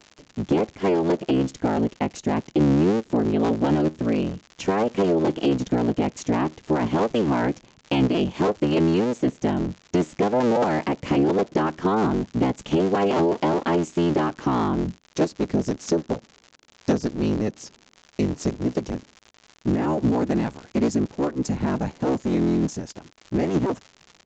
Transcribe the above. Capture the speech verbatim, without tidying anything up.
Get Kyolic Aged Garlic Extract in new Formula one oh three. Try Kyolic Aged Garlic Extract for a healthy heart and a healthy immune system. Discover more at kyolic dot com. That's K Y O L I C dot com. Just because it's simple doesn't mean it's insignificant. Now more than ever, it is important to have a healthy immune system. Many health